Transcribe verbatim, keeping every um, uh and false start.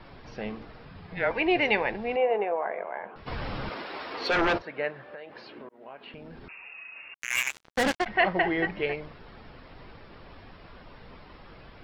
Same. Yeah, we need a new one. We need a new WarioWare. So once again, thanks for watching a weird game.